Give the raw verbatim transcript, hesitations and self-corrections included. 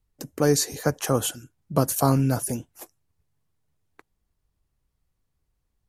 the place he had chosen, but found nothing.